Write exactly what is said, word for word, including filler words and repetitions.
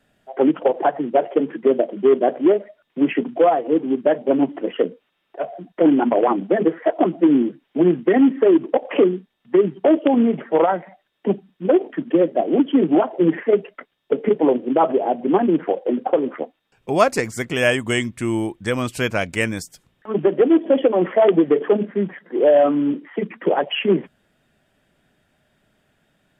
political parties that came together today that, yes, we should go ahead with that demonstration. That's point number one. Then the second thing is, we then said, okay, there's also need for us to work together, which is what, in fact, the people of Zimbabwe are demanding for and calling for. What exactly are you going to demonstrate against? The demonstration on Friday, the twenty-sixth, um, seeks to achieve